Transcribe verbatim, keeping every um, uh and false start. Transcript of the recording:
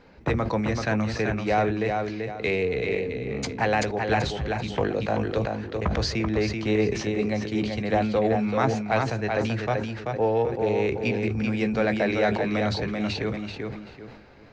tema comienza a no ser viable eh, a largo plazo, y por lo tanto es posible que se tengan que ir generando aún más alzas de tarifa o eh, ir disminuyendo la calidad con menos servicio